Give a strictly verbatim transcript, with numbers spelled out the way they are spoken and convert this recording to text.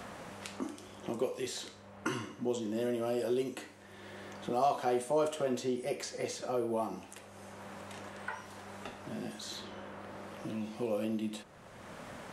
I've got this, was in there anyway, a link. It's an R K five twenty X S oh one. And it's hollow ended